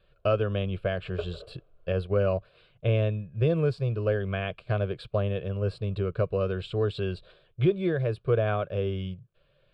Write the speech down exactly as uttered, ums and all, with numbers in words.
other manufacturers as, to, as well. And then listening to Larry Mack kind of explain it and listening to a couple other sources, Goodyear has put out a